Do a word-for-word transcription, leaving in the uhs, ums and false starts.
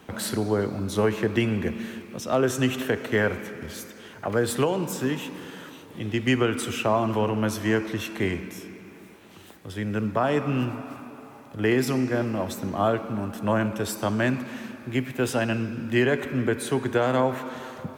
Ruhe und solche Dinge, was alles nicht verkehrt ist. Aber es lohnt sich, in die Bibel zu schauen, worum es wirklich geht. Also in den beiden Lesungen aus dem Alten und Neuen Testament gibt es einen direkten Bezug darauf,